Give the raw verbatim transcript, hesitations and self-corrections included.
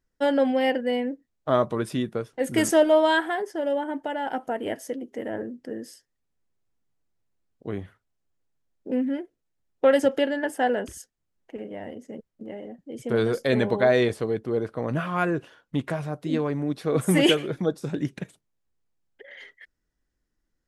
No, no muerden. Ah, pobrecitas. Es que L- solo bajan, solo bajan para aparearse, literal. Entonces, Uy, ujú. Por eso pierden las alas. Que ya dicen, ya, ya, hicimos entonces en época nuestro. de eso, ve, tú eres como, no, al- mi casa, tío, hay mucho, Sí, muchas, muchas alitas.